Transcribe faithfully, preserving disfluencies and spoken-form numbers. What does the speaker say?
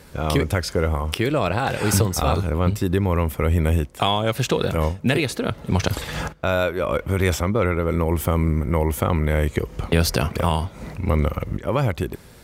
Ja, men tack ska du ha. Kul att ha det här och i Sundsvall. Ja, det var en tidig morgon för att hinna hit. Ja, jag förstår det. Ja. När reste du i morse? Uh, ja, resan började väl noll fem noll fem när jag gick upp. Just det, ja. ja. Men uh, jag var här tidigt.